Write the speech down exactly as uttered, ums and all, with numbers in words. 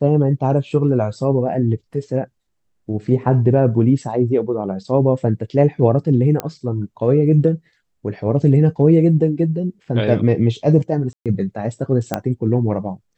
فاهم انت عارف شغل العصابة بقى اللي بتسرق، وفي حد بقى بوليس عايز يقبض على العصابة، فانت تلاقي الحوارات اللي هنا اصلا قوية جدا، والحوارات اللي هنا قوية جدا جدا، فانت ايوه. م- مش قادر تعمل سكيب، انت عايز تاخد الساعتين كلهم ورا بعض.